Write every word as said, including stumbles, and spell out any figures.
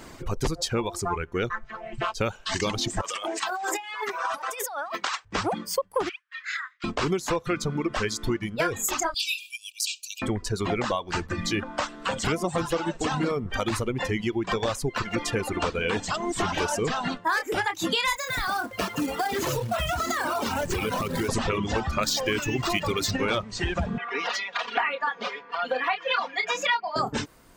밭에서 체험학습을 할 거야. 자, 이거 하나씩 받아라. 밭에서요? 어? 소쿠리? 오늘 수확할 작물은 베지토이드인데 각종 채소들은 마구를 뿜지. 그래서 한 사람이 뽑으면 다른 사람이 대기하고 있다가 소쿠리로 채소를 받아야 해. 준비됐어? 아, 그거 다 기계라잖아요. 누가 이렇게 소쿠리로 받아요? 원래 학교에서 배우는 건 다 시대에 조금 뒤떨어진 거야. 말도 안 돼. 이건 할 필요 없는 짓이라고.